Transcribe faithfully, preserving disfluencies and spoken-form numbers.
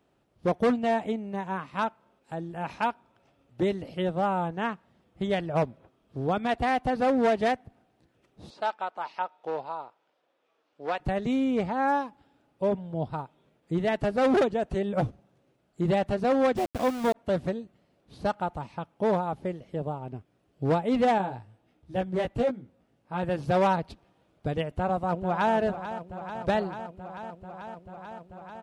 فقلنا إن أحق الأحق بالحضانة هي الأم، ومتى تزوجت سقط حقها وتليها أمها. إذا تزوجت الأم إذا تزوجت أم الطفل سقط حقها في الحضانة. وإذا لم يتم هذا الزواج بل اعترضه معارض بل